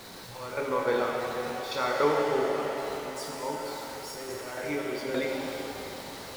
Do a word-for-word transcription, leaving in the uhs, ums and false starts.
Horror novella, Shadow over Smoke, says Harry usually